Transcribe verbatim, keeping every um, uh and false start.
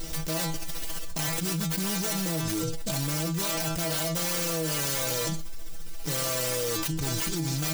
Então, aqui a gente usa a média. A média, a parada é, é tipo,